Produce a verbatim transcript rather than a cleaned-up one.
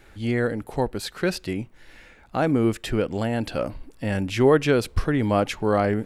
year in Corpus Christi, I moved to Atlanta. And Georgia is pretty much where I